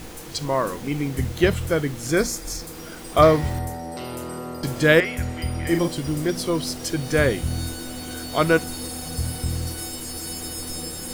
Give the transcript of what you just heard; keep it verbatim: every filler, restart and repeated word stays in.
tomorrow, meaning the gift that exists of today and being able to do mitzvos today on a